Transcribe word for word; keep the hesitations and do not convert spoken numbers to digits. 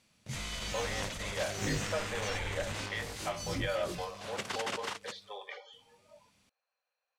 Hoy en día, esta teoría es apoyada por muy pocos estudios.